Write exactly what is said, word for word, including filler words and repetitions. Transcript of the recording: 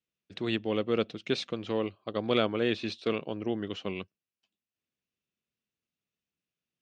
juhi poole pööratud keskkonsool, aga mõlemal eesistujal on ruumi, kus olla.